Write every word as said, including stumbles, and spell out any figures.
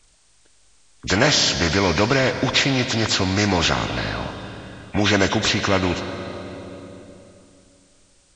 Dnes by bylo dobré učinit něco mimořádného. Můžeme ku příkladu